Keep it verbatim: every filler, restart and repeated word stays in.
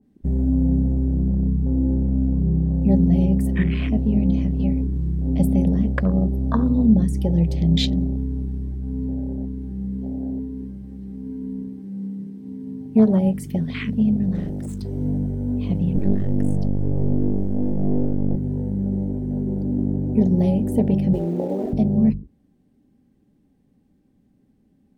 Your legs are heavier and heavier as they let go of all muscular tension. Your legs feel heavy and relaxed, heavy and relaxed. Your legs are becoming more and more